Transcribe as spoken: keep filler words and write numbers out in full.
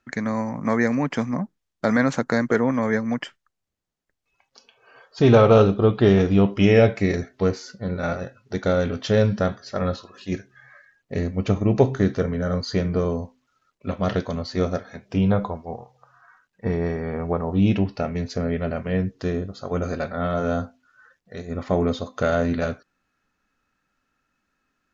porque no, no habían muchos, ¿no? Al menos acá en Perú no habían muchos. Sí, la verdad, yo creo que dio pie a que después, en la década del ochenta, empezaron a surgir eh, muchos grupos que terminaron siendo los más reconocidos de Argentina, como, eh, bueno, Virus, también se me viene a la mente, Los Abuelos de la Nada, eh, Los Fabulosos Cadillacs.